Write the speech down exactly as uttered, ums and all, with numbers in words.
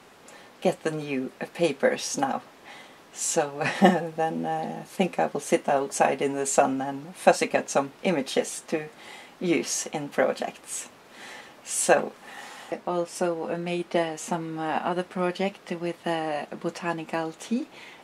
get the new papers now. So then uh, I think I will sit outside in the sun and fussy cut some images to use in projects. So I also made uh, some uh, other project with uh, botanical tea,